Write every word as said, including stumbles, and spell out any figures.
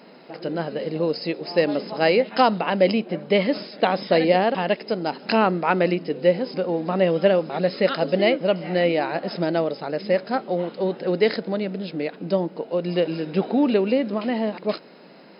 حركة النهضة اللي هو سي أسامة صغير قام بعملية الدهس تاع السيارة. حركة النهضة قام بعملية الدهس ومعناه ضرب على ساقها بني، ضرب بنية اسمها نورس على ساقها وداخل ثمانية بالجميع. دونك دوكو الأولاد معناها وقت